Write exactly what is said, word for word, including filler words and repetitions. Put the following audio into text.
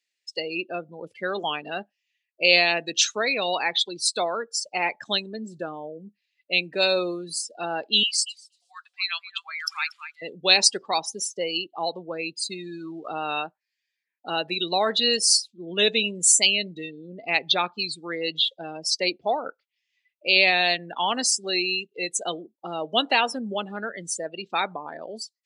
state of North Carolina. And the trail actually starts at Clingman's Dome and goes uh, east, or depending on which way you're hiking it, west across the state, all the way to uh, uh, the largest living sand dune at Jockey's Ridge uh, State Park. And honestly, it's a, uh, one thousand one hundred seventy-five miles.